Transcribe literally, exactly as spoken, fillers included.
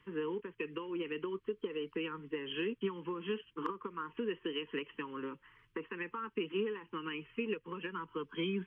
zéro parce que d'autres, il y avait d'autres titres qui avaient été envisagés. Puis on va juste recommencer de ces réflexions-là. Fait que ça ne met pas en péril à ce moment-ci le projet d'entreprise